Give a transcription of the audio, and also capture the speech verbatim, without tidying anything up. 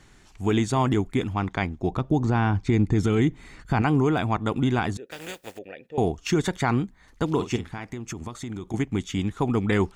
Với lý do điều kiện hoàn cảnh của các quốc gia trên thế giới, khả năng nối lại hoạt động đi lại giữa các nước và vùng lãnh thổ chưa chắc chắn, tốc độ triển khai tiêm chủng vaccine ngừa covid mười chín không đồng đều